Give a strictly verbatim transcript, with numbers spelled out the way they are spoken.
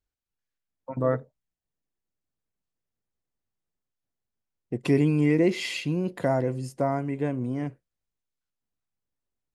Não dá. Eu queria ir em Erechim, cara, visitar uma amiga minha.